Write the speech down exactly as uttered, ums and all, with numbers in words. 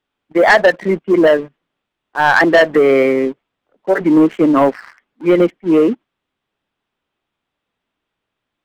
the other three pillars are under the coordination of U N F P A,